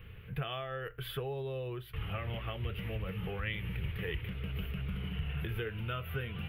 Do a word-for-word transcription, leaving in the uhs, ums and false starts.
guitar solos. I don't know how much more my brain can take. Is there nothing